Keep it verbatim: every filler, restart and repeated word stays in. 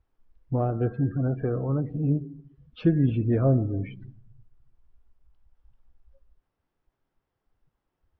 معرفی کنه فرعون که این چه ویژگی هایی داشت.